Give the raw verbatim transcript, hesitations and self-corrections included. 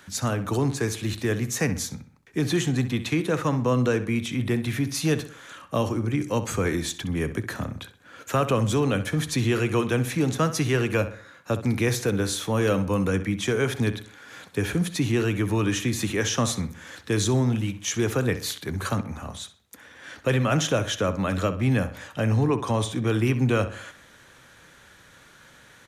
zahlt grundsätzlich der Lizenzen. Inzwischen sind die Täter vom Bondi Beach identifiziert. Auch über die Opfer ist mehr bekannt. Vater und Sohn, ein fünfzigjähriger und ein vierundzwanzigjähriger, hatten gestern das Feuer am Bondi Beach eröffnet. Der fünfzigjährige wurde schließlich erschossen. Der Sohn liegt schwer verletzt im Krankenhaus. Bei dem Anschlag starben ein Rabbiner, ein Holocaust-Überlebender